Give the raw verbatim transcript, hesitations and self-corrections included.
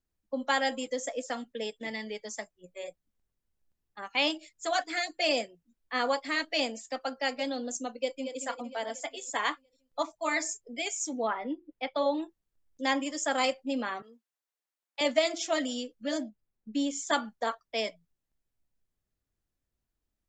kumpara dito sa isang plate na nandito sa gilid. Okay? So what happened? Uh, what happens kapag ka ganun, mas mabigat yung isa kumpara sa isa? Of course, this one, itong nandito sa right ni ma'am, eventually will be subducted.